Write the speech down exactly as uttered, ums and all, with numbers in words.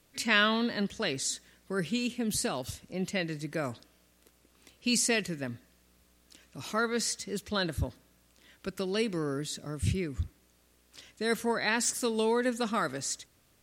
town and place where he himself intended to go. He said to them, "The harvest is plentiful, but the laborers are few. Therefore ask the Lord of the harvest